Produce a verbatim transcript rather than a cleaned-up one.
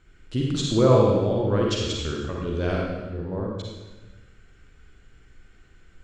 Keep us well in all righteousness under that, your marks.